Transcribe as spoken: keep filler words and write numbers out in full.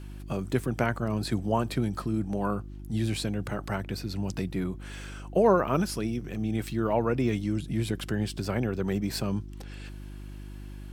of different backgrounds who want to include more user-centered practices in what they do. Or honestly, I mean, if you're already a user experience designer, there may be some